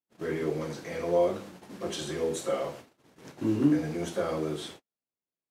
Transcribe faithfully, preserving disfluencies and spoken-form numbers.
radio, one's analog, which is the old style, mm-hmm. and the new style is